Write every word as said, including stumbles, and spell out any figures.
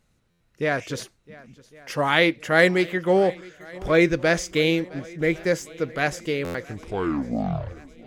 Yeah, just yeah, just try try and make your goal. Play the best game. Make this the best game I can play.